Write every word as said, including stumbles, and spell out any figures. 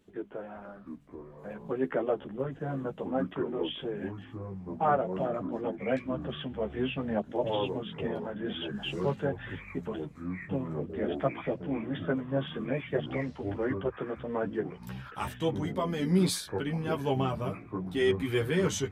για τα ε, πολύ καλά του λόγια, με τον Άγγελο σε πάρα πάρα πολλά πράγματα συμβαδίζουν οι απόψεις μας και οι αναλύσεις μας. Οπότε υποθέτω ότι αυτά που θα πούμε εμείς θα είναι μια συνέχεια αυτών που προείπατε με τον Άγγελο. Αυτό που είπαμε εμείς πριν μια εβδομάδα και επιβεβαίωσε